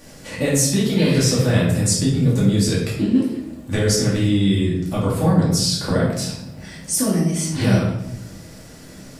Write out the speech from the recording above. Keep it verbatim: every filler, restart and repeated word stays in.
And speaking of this event, and speaking of the music, mm-hmm. there's going to be a performance, correct? そうなんです。Yeah.